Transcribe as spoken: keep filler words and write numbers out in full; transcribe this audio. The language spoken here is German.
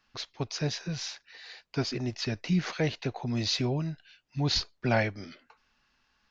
Prozesses, das Initiativrecht der Kommission muss bleiben.